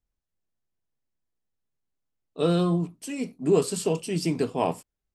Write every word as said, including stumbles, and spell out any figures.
呃，最如果是说最近的话，